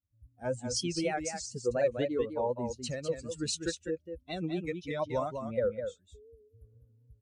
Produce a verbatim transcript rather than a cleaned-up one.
As you see, the access to the live video of all these channels is restricted, and we get geoblock errors.